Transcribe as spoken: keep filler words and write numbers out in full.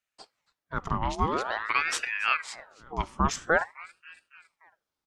A través de les membranes ciliars de fòsfor